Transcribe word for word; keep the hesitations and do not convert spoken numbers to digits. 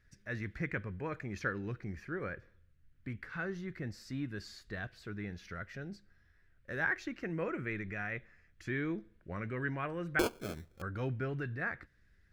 as you pick up a book and you start looking through it, because you can see the steps or the instructions, it actually can motivate a guy to want to go remodel his bathroom or go build a deck.